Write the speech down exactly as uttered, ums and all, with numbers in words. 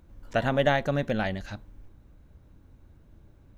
แต่ถ้าไม่ได้ก็ไม่เป็นไรนะครับ